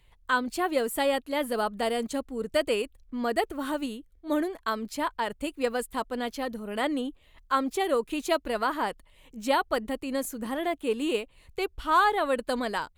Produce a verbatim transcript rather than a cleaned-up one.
आमच्या व्यवसायातल्या जबाबदाऱ्यांच्या पूर्ततेत मदत व्हावी म्हणून आमच्या आर्थिक व्यवस्थापनाच्या धोरणांनी आमच्या रोखीच्या प्रवाहात ज्या पद्धतीनं सुधारणा केलीये ते फार आवडतं मला.